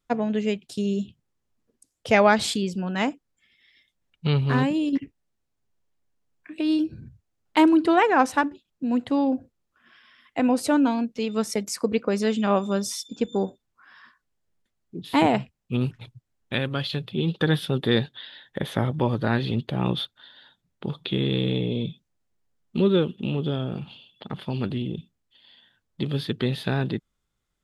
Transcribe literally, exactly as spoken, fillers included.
tá bom do jeito que, que é o achismo, né? Uhum. Aí, aí é muito legal, sabe? Muito emocionante você descobrir coisas novas. E, tipo, Sim. é, Sim. É bastante interessante essa abordagem e tal, porque muda, muda a forma de, de você pensar,